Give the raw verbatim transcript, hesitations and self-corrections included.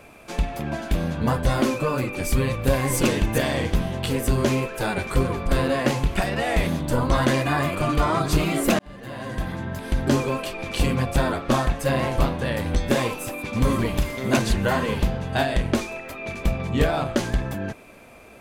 また動いてスイートデイスイートデイ気づいたら来るペレイペレイ止まれないこの人生動き決めたらバッテイバッテイデイツムービーナチュラリー Hey Yo